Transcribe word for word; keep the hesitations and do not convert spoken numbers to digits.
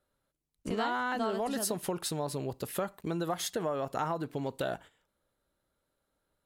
Nei, det var litt sånn folk som var sånn what the fuck, men det verste var jo at jeg hadde på en måte